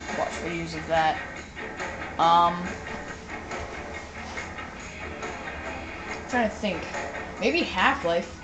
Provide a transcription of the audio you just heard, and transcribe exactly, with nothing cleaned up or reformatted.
watch videos of that. Um, I'm trying to think. Maybe Half-Life.